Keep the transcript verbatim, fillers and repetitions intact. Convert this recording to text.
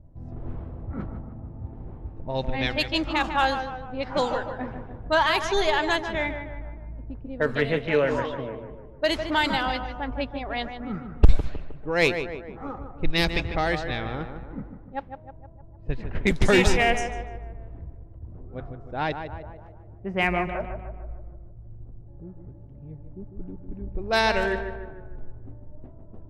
All the I'm taking Capa's vehicle. Well, actually, I'm not sure if you could even. Her vehicular machine. But it's mine now. It's I'm taking it ransom. Great. Great. Kidnapping cars now, huh? Yep. Yep. Yep. Such a great person. What's inside? This ammo. The ladder.